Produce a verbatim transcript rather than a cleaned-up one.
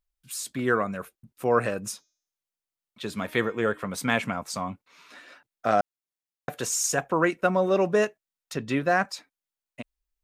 spear on their foreheads, which is my favorite lyric from a Smash Mouth song. Uh, I have to separate them a little bit to do that.